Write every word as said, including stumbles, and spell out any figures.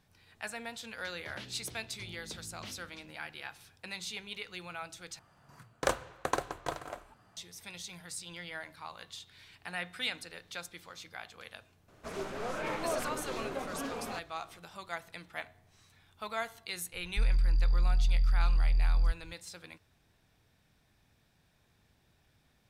As I mentioned earlier, she spent two years herself serving in the I D F, and then she immediately went on to attend. She was finishing her senior year in college, and I preempted it just before she graduated. This is also one of the first books that I bought for the Hogarth imprint. Hogarth is a new imprint that we're launching at Crown right now. We're in the midst of an